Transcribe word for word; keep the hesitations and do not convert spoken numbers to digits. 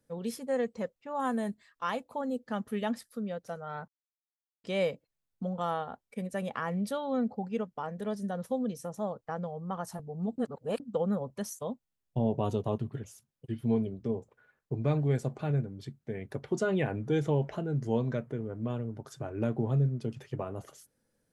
우리 시대를 대표하는 아이코닉한 불량식품이었잖아. 이게 뭔가 굉장히 안 좋은 고기로 만들어진다는 소문이 있어서 나는 엄마가 잘 못 먹는데 너는 어땠어? 어, 맞아. 나도 그랬어. 우리 부모님도 문방구에서 파는 음식들, 그러니까 포장이 안 돼서 파는 무언가들은 웬만하면 먹지 말라고 하는 적이 되게 많았었어.